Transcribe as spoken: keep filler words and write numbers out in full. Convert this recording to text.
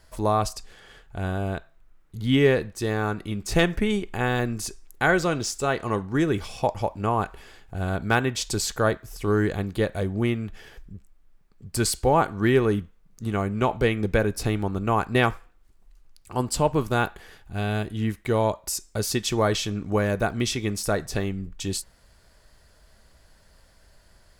last uh, year down in Tempe, and Arizona State on a really hot, hot night uh, managed to scrape through and get a win despite really, you know, not being the better team on the night. Now, on top of that, uh, you've got a situation where that Michigan State team just